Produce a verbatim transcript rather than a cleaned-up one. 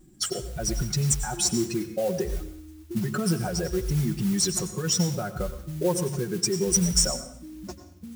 as it contains absolutely all data. Because it has everything, you can use it for personal backup or for pivot tables in Excel.